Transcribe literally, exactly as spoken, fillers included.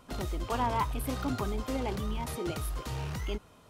Esta temporada es el componente de la línea celeste, que